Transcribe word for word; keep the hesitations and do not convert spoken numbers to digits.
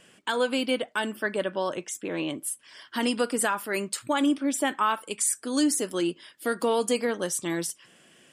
elevated, unforgettable experience. HoneyBook is offering twenty percent off exclusively for Goal Digger listeners.